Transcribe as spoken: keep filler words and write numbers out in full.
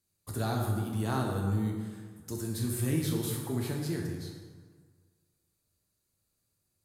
gedragen van die idealen nu tot in zijn vezels vercommercialiseerd is.